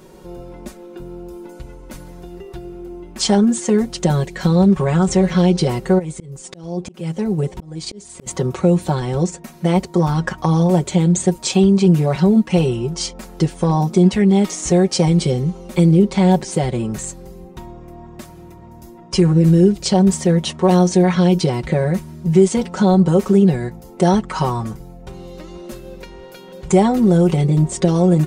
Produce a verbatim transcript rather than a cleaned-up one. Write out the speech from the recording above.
Chum Search dot com browser hijacker is installed together with malicious system profiles that block all attempts of changing your home page, default internet search engine, and new tab settings. To remove Chum Search browser hijacker, visit combo cleaner dot com. Download and install